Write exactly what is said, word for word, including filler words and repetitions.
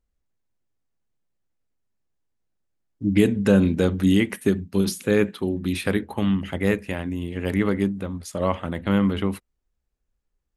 جدا، ده بيكتب بوستات وبيشاركهم حاجات يعني غريبة جدا بصراحة، أنا كمان بشوف.